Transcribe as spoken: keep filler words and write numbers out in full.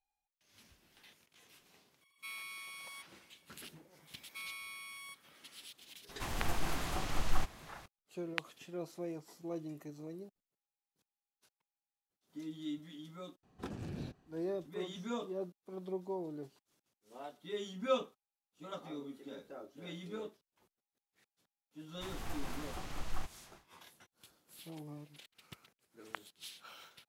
Че, Леха вчера своей сладенькой звонил? Ты ебет. Да я про, я про другого, Леха. А тебя ебет? Еще раз его выпускаю. Тебя ебет? Ты заешь, ты ебет. Ну ладно.